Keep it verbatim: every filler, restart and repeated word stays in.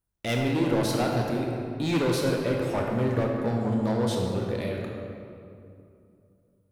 Emily रॉसरा खातीर E रॉसर at Hotmail dot com म्हूण नवो संपर्क ऍड कर